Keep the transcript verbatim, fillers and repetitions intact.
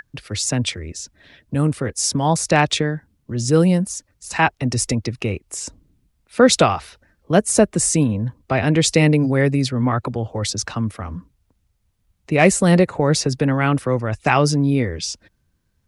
for centuries, known for its small stature, resilience, and distinctive gaits. First off, let's set the scene by understanding where these remarkable horses come from. The Icelandic horse has been around for over a thousand years.